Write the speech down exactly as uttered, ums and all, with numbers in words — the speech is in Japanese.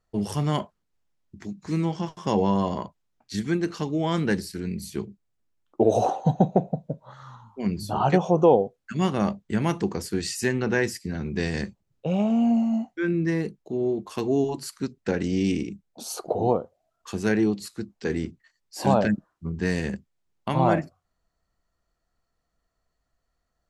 お花、僕の母は自分でカゴを編んだりするんですよ。おお、そうなんですよ。なる結構ほど。山が、山とかそういう自然が大好きなんで、ええ、自分でこう、カゴを作ったり、こうすごい。飾りを作ったりするはい、タイプなので、あんまりはい。